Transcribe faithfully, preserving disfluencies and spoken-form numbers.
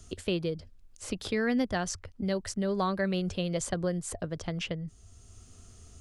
It faded. Secure in the dusk, Noakes no longer maintained a semblance of attention.